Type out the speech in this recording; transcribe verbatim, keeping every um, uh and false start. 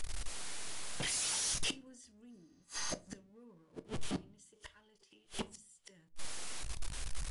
He was Ring of the rural municipality of Sturm.